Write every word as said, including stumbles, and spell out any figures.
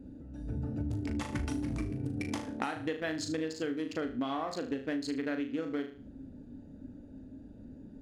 At Defense Minister Richard Marles at Defense Secretary Gilbert